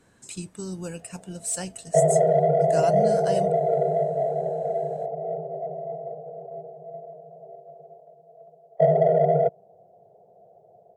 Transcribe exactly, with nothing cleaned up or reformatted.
People were a couple of cyclists, a gardener I am...